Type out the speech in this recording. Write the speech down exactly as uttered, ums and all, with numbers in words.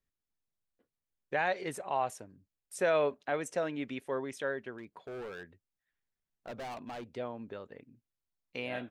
That is awesome. So I was telling you before we started to record about my dome building. And